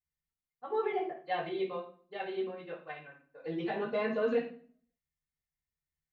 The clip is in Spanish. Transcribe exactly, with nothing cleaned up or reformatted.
vamos a ver esta. Ya vimos, ya vimos. Y yo, bueno, listo, elíjanos ustedes entonces.